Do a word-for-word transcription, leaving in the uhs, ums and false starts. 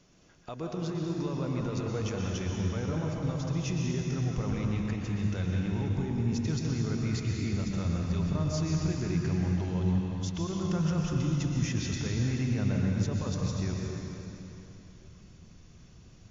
Об этом заявил глава МИД Азербайджана Джейхун Байрамов на встрече с директором управления континентальной Европы Министерства европейских и иностранных дел Франции Фредериком Мондолони. Стороны также обсудили текущее состояние региональной безопасности.